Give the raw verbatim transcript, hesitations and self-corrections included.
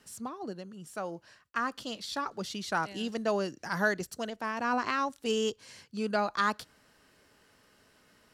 smaller than me, so I can't shop what she shop. Yeah. Even though it, I heard it's twenty-five dollars outfit, you know, I can't.